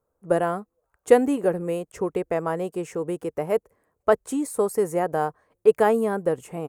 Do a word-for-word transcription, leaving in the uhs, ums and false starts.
براں چندی گڑھ میں چھوٹے پیمانے کے شعبے کے تحت پنچیس سو سے زیادہ اکائیاں درج ہیں ۔